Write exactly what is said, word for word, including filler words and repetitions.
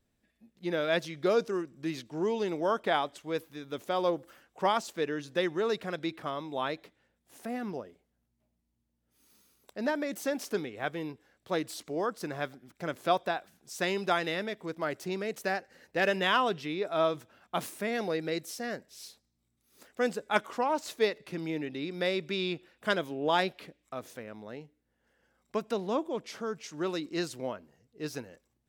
you know, as you go through these grueling workouts with the, the fellow CrossFitters, they really kind of become like family. And that made sense to me, having played sports and have kind of felt that same dynamic with my teammates. That, that analogy of a family made sense. Friends, a CrossFit community may be kind of like a family, but the local church really is one, isn't it?